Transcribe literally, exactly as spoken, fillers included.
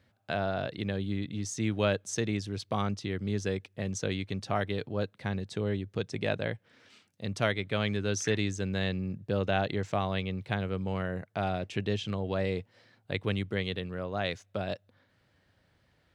Uh, you know, you you see what cities respond to your music, and so you can target what kind of tour you put together, and target going to those cities, and then build out your following in kind of a more uh, traditional way, like when you bring it in real life. But